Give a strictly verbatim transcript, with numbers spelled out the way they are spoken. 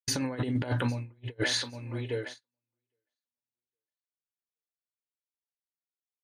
nationwide impact among readers.